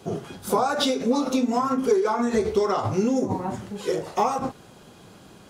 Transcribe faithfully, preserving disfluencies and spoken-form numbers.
Face ultimul an pe an electoral. Nu. A